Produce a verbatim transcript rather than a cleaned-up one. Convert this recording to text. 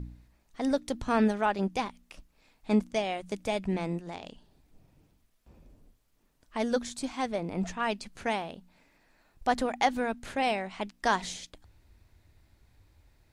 I looked upon the rotting deck, and there the dead men lay. I looked to heaven and tried to pray, but or ever a prayer had gushed